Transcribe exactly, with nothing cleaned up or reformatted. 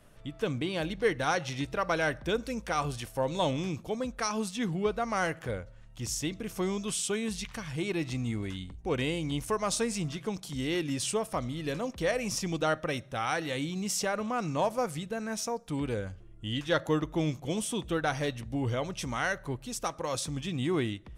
e também a liberdade de trabalhar tanto em carros de Fórmula um como em carros de rua da marca, que sempre foi um dos sonhos de carreira de Newey. Porém, informações indicam que ele e sua família não querem se mudar para a Itália e iniciar uma nova vida nessa altura. E de acordo com um consultor da Red Bull, Helmut Marko, que está próximo de Newey,